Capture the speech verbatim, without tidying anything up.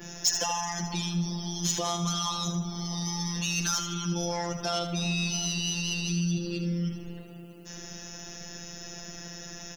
استعتبوا فما هم من المعتبين.